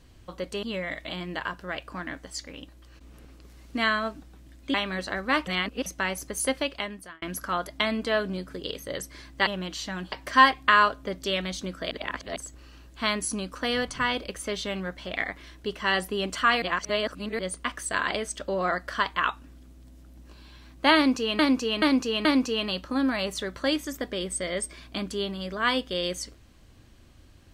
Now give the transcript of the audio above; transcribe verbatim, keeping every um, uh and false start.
the date here in the upper right corner of the screen. Now, the dimers are recognized by specific enzymes called endonucleases. That image shown here cut out the damaged nucleic acids. Hence, nucleotide excision repair, because the entire acid is excised or cut out. Then D N A, D N A, D N A, D N A polymerase replaces the bases, and D N A ligase